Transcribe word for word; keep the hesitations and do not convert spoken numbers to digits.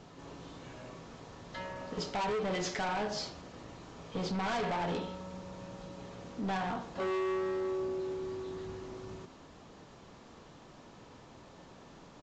This body that is God's is my body now.